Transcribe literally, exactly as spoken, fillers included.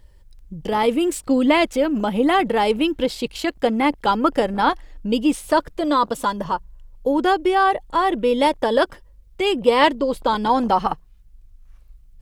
Driving स्कूलै च महिला ड्राइविंग प्रशिक्षक कन्नै कम्म करना मिगी सख्त नापसंद हा। ओह्दा ब्यहार हर बेल्लै तलख ते गैर दोस्ताना होंदा हा।